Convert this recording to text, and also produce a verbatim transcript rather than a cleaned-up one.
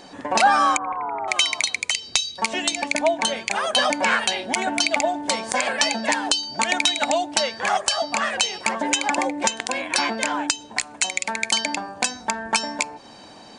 Shooting against the whole cake. Oh, don't bother me. We'll bring the whole cake. Say it ain't done. We'll bring the whole cake. Oh, don't bother me. I can do the whole cake. Where did I do it?